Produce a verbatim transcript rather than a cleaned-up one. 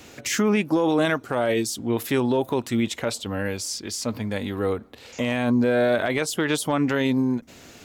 A truly global enterprise will feel local to each customer is, is something that you wrote. And uh, I guess we're just wondering,